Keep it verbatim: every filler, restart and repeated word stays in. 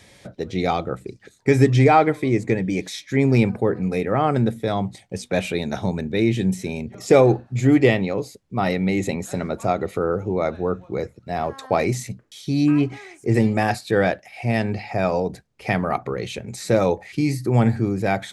the geography, because the geography is going to be extremely important later on in the film, especially in the home invasion scene. So Drew Daniels, my amazing cinematographer who I've worked with now twice, he is a master at handheld camera operation. So he's the one who's actually